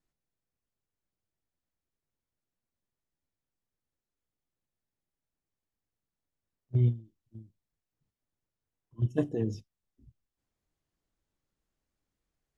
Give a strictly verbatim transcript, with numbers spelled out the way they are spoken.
E, com certeza.